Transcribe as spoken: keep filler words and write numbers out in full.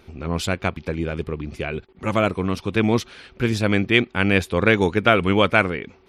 da nosa capitalidade provincial. Para falar connosco temos precisamente a Néstor Rego. Que tal? Moi boa tarde.